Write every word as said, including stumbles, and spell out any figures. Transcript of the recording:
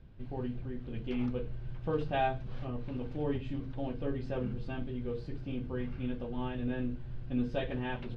forty-three for the game, but first half uh, from the floor you shoot only thirty-seven percent, but you go sixteen for eighteen at the line, and then in the second half is